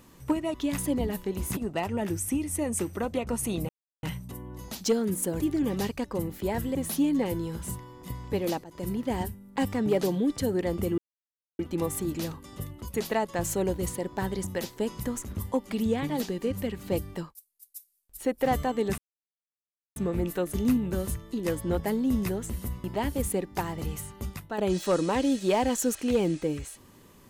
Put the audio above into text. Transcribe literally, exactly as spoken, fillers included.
Puede que hacen a la felicidad y ayudarlo a lucirse en su propia cocina. Johnson ha sido una marca confiable de cien años, pero la paternidad ha cambiado mucho durante el último siglo. Se trata solo de ser padres perfectos o criar al bebé perfecto. Se trata de los momentos lindos y los no tan lindos y da de ser padres, para informar y guiar a sus clientes.